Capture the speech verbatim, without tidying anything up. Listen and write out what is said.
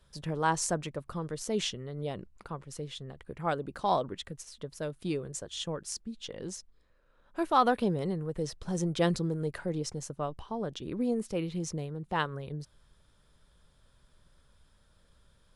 her last subject of conversation, and yet conversation that could hardly be called, which consisted of so few and such short speeches. Her father came in, and with his pleasant gentlemanly courteousness of apology, reinstated his name and family, and